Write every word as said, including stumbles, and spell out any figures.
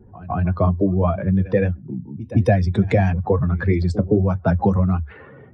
ainakaan puhua. En tiedä, pitäisikökään koronakriisistä puhua tai korona